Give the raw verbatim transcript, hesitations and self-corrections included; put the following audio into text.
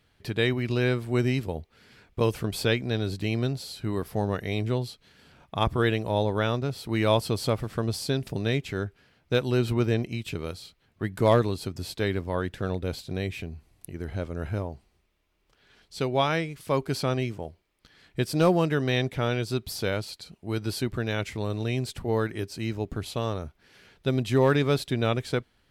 Today we live with evil, both from Satan and his demons, who are former angels, operating all around us. We also suffer from a sinful nature that lives within each of us, regardless of the state of our eternal destination, either heaven or hell. So why focus on evil? It's no wonder mankind is obsessed with the supernatural and leans toward its evil persona. The majority of us do not accept